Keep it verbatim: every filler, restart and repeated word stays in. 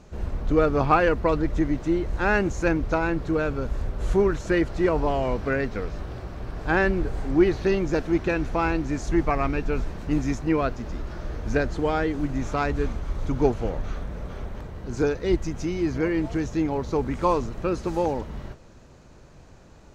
to have a higher productivity and same time to have a full safety of our operators. And we think that we can find these three parameters in this new A T T. That's why we decided to go for. The A T T is very interesting also because, first of all,